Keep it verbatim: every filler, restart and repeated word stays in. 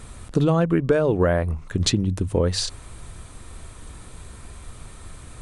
"The library bell rang," continued the voice.